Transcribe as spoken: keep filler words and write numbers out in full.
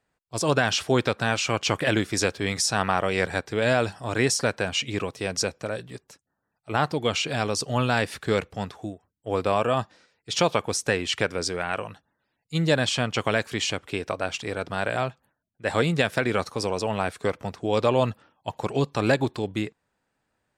Az adás folytatása csak előfizetőink számára érhető el a részletes írott jegyzettel együtt. Látogass el az onlifekör pont hu oldalra, és csatlakozz te is kedvező áron. Ingyenesen csak a legfrissebb két adást éred már el, de ha ingyen feliratkozol az onlifekör pont hu oldalon, akkor ott a legutóbbi